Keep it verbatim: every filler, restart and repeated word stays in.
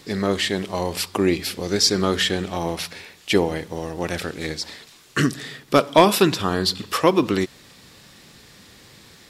emotion of grief, or this emotion of joy, or whatever it is. But oftentimes, probably